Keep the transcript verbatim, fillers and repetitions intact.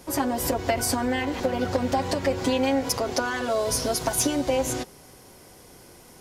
A nuestro personal por el contacto que tienen con todos los, los pacientes.